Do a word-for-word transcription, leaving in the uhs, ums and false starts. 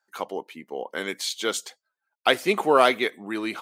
a couple of people. And it's just, I think where I get really